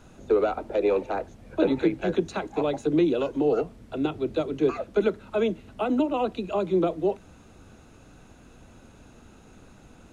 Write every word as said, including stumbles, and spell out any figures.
to about a penny on tax. Well, you could, you could tax the likes of me a lot more, and that would that would do it. But look, I mean, I'm not arguing, arguing about what